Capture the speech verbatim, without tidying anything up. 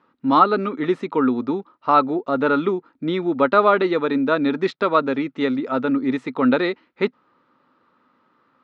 ಮಾಲನ್ನು ಇಳಿಸಿಕೊಳ್ಳುವುದು ಹಾಗೂ ಅದರಲ್ಲೂ ನೀವು ಬಟವಾಡೆಯವರಿಂದ ನಿರ್ದಿಷ್ಟವಾದ ರೀತಿಯಲ್ಲಿ ಅದನ್ನು ಇರಿಸಿಕೊಂಡರೆ ಹೆಚ್ಚು